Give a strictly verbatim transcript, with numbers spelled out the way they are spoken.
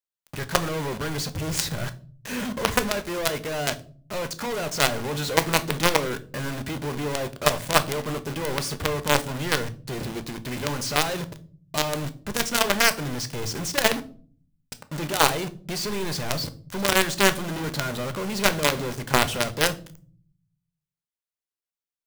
If you're coming over, bring us a pizza. Or it might be like, uh, oh, it's cold outside. We'll just open up the door, and then the people would be like, oh, fuck, you opened up the door. What's the protocol from here? Do, do, do, do we go inside? Um, but that's not what happened in this case. Instead, the guy, he's sitting in his house. From what I understand from the New York Times article, he's got no idea if the cops are out there.